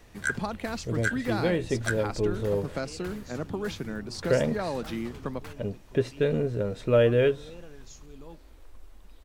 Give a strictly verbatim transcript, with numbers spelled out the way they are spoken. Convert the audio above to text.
The podcast for three guys, a pastor, a professor, and a parishioner discuss theology from a... and pistons and sliders.